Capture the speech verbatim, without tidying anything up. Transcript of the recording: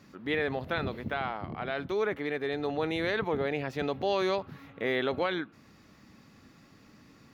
viene demostrando que está a la altura, que viene teniendo un buen nivel porque venís haciendo podio, eh, lo cual